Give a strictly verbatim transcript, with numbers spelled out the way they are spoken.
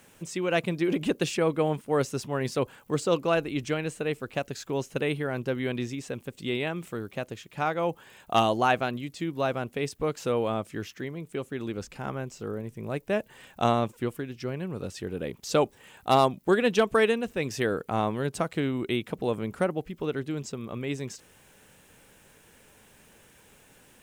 and see what I can do to get the show going for us this morning. So we're so glad that you joined us today for Catholic Schools Today here on W N D Z seven fifty A M for Catholic Chicago, uh, live on YouTube, live on Facebook. So uh, if you're streaming, feel free to leave us comments or anything like that. Uh, feel free to join in with us here today. So um, we're going to jump right into things here. Um, we're going to talk to a couple of incredible people that are doing some amazing stuff.